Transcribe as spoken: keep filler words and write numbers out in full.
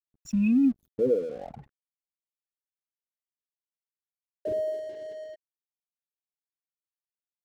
C four.